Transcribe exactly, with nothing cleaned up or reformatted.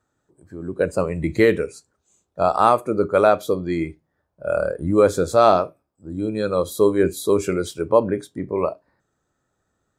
If you look at some indicators, uh, after the collapse of the uh, U S S R, the Union of Soviet Socialist Republics, people